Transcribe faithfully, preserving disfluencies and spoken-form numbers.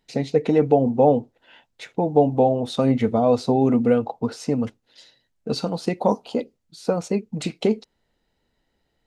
Bastante daquele bombom, tipo o bombom sonho de valsa, ouro branco por cima. Eu só não sei qual que é, só não sei de que